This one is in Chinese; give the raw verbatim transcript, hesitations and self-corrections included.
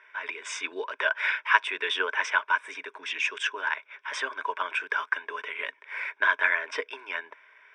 来联系我的。他觉得说他想要把自己的故事说出来，他希望能够帮助到更多的人。那当然这一年